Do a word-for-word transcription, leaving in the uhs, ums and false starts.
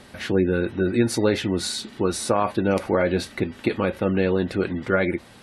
Actually, the, the insulation was, was soft enough where I just could get my thumbnail into it and drag it